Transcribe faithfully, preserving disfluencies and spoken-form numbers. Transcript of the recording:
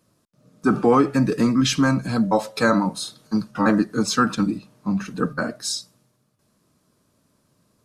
The boy and the Englishman had both camels, and climbed uncertainly onto their backs.